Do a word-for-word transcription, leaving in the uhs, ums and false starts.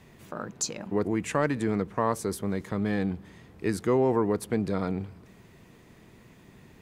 referred to. What we try to do in the process when they come in is go over what's been done,